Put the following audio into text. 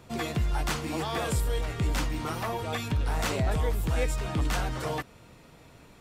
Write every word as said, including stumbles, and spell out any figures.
I can be your best friend and you be my homie. I ain't gon' flex, I'm not gon'